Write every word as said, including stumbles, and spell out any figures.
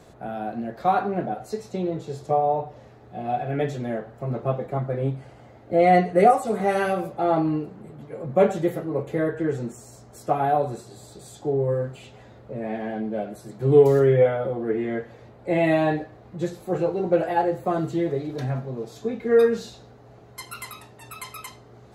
Uh, and they're cotton, about sixteen inches tall. Uh, and I mentioned they're from the Puppet Company. And they also have um, a bunch of different little characters and s styles. This is Scorch, and uh, this is Gloria over here. And just for a little bit of added fun too, they even have little squeakers.